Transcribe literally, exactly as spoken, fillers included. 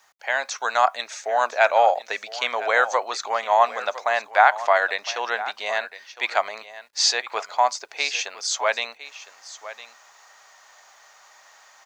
Parents were not informed at all. They became aware of what was going on when the plan backfired and children began becoming sick with constipation, sweating,